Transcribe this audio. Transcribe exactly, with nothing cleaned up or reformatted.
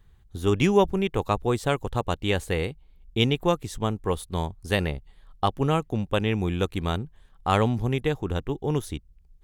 যদিও আপুনি টকা-পইচাৰ কথা পাতি আছে, এনেকুৱা কিছুমান প্ৰশ্ন যেনে "আপোনাৰ কোম্পানীৰ মূল্য কিমান?" আৰম্ভণিতে সোধাটো অনুচিত।